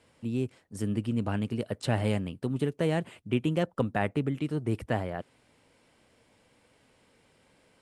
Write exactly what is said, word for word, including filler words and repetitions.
लिए ज़िंदगी निभाने के लिए अच्छा है या नहीं। तो मुझे लगता है यार डेटिंग ऐप कंपैटिबिलिटी तो देखता है यार।